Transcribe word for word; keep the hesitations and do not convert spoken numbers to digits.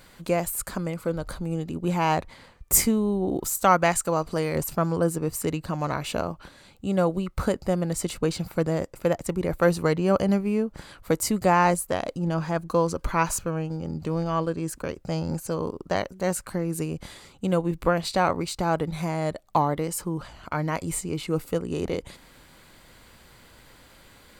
guests come in from the community. We had two star basketball players from Elizabeth City come on our show. You know, we put them in a situation for that for that to be their first radio interview for two guys that, you know, have goals of prospering and doing all of these great things. So that that's crazy. You know, we've branched out, reached out and had artists who are not E C S U affiliated